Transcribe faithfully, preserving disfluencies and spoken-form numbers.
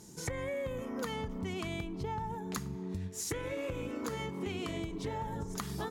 Sing with the angels, sing with the angels.